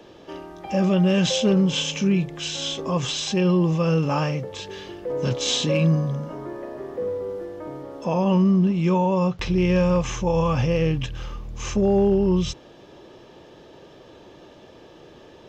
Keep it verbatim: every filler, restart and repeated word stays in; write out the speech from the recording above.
evanescent streaks of silver light that sing on your clear forehead falls